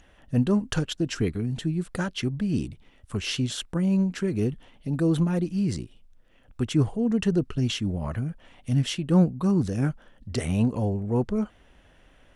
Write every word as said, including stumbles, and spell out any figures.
And don't touch the trigger until you've got your bead, for she's spring-triggered and goes mighty easy. But you hold her to the place you want her, and if she don't go there, dang old roper,